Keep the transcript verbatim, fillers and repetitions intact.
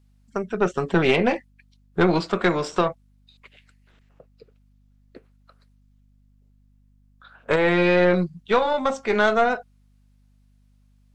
Bastante, bastante bien, ¿eh? Qué gusto, qué gusto. Eh, yo más que nada